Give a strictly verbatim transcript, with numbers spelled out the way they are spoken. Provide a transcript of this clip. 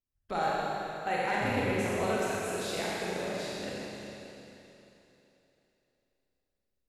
But, like, I think it makes a lot of sense that she acted the way she did.